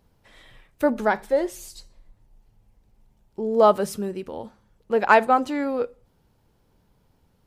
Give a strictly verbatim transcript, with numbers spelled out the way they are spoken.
For breakfast, love a smoothie bowl. Like, I've gone through